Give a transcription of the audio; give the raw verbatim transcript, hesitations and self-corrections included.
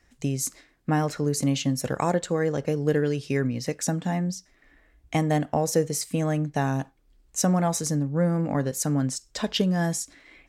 these mild hallucinations that are auditory, like I literally hear music sometimes. And then also this feeling that someone else is in the room or that someone's touching us.